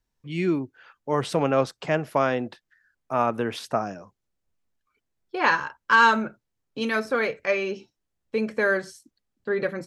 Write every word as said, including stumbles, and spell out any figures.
you or someone else can find uh, their style? Yeah. Um, you know, so I, I think there's three different